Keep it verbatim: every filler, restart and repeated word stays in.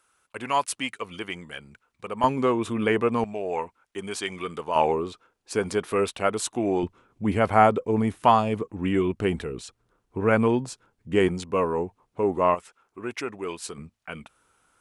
I do not speak of living men, but among those who labor no more, in this England of ours, since it first had a school, we have had only five real painters: Reynolds, Gainsborough, Hogarth, Richard Wilson, and